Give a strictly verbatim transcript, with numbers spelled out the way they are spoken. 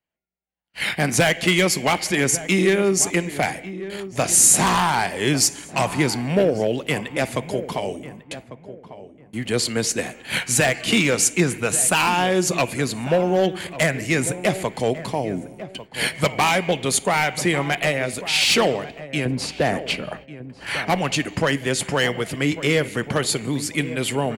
And Zacchaeus, watch this, is in fact the size of his moral and ethical code. You just missed that. Zacchaeus is the size of his moral and his ethical code. The Bible describes him as short in stature. I want you to pray this prayer with me. Every person who's in this room,